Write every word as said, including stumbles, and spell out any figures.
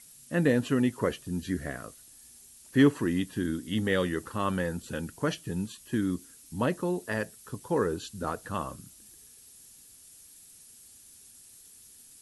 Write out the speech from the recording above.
and answer any questions you have. Feel free to email your comments and questions to michael at kokoris dot com.